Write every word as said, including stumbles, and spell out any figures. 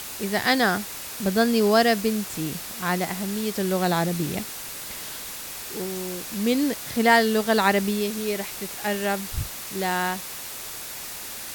إذا أنا بضلني ورا بنتي على أهمية اللغة العربية، ومن خلال اللغة العربية هي رح تتقرب